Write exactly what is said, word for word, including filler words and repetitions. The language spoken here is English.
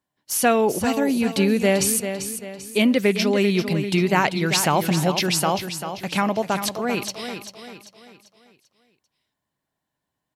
So, so whether you whether do you this, do this individually, you can do that yourself and hold yourself accountable, that's great.